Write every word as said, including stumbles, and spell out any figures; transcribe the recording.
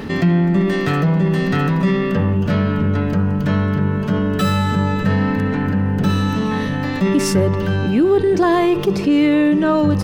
He said, "You wouldn't like it here, no, it's